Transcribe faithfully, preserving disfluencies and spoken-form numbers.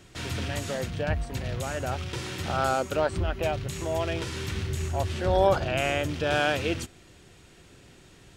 with the mangrove jacks in there later. Uh, but I snuck out this morning offshore, and uh, it's